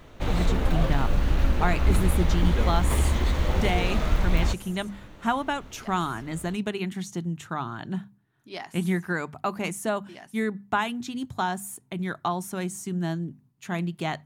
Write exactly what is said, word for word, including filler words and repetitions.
Get you cleaned up. All right, is this a Genie Plus day for Magic Kingdom? How about yes. Tron? Is anybody interested in Tron? Yes. In your group? Okay, so yes. you're buying Genie Plus, and you're also, I assume, then trying to get